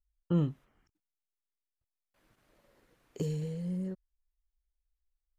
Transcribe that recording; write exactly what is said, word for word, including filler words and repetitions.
うん。えー、